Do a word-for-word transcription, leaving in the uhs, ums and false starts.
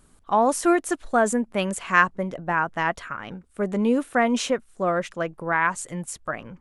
All sorts of pleasant things happened about that time, for the new friendship flourished like grass in spring.